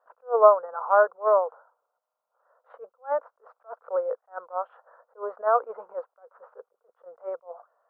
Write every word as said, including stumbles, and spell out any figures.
left her alone in a hard world. She glanced distrustfully at Ambrosch, who was now eating his breakfast at the kitchen table.